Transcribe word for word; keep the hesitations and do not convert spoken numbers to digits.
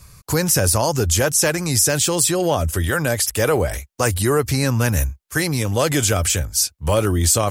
Quince has all the jet-setting essentials you'll want for your next getaway, like European linen, premium luggage options, buttery soft